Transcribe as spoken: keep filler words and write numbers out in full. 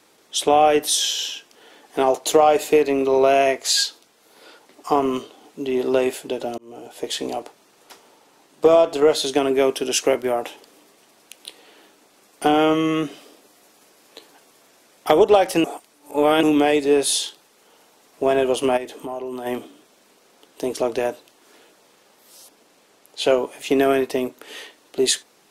slides, and I'll try fitting the legs on the lathe that I'm uh, fixing up, but the rest is gonna go to the scrapyard. Um, I would like to know when who made this, when it was made, model name, things like that. So if you know anything, please